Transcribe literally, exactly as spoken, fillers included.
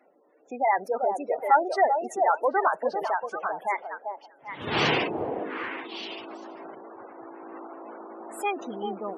接下来我们就和记者方正一起到欧洲马特场上去看看。赛艇运动